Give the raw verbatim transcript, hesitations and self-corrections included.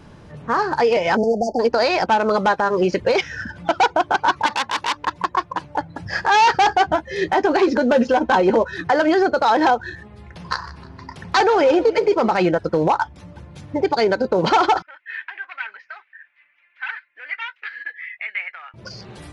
Ha? Ay, eh, ang mga batang ito, eh, parang mga bata ang isip, eh. Eto guys, good vibes lang tayo. Alam niyo sa totoo lang, ah, ano eh, hindi, hindi pa ba kayo natutuwa? Hindi pa kayo natutuwa?